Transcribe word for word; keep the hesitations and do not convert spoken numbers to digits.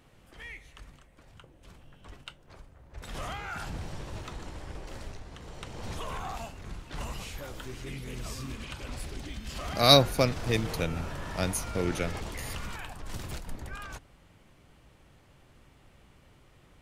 Ah, von hinten. Ein Soldier.